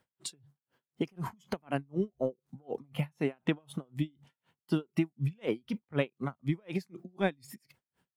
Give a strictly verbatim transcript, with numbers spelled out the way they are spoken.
til. Jeg kan huske, der var der nogle år, hvor min kæreste og jeg, det var sådan noget, vi, det, det, vi lagde ikke planer. Vi var ikke sådan urealistiske.